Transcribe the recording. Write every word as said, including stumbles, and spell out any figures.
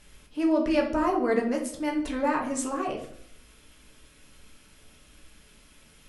He will be a byword amidst men throughout his life.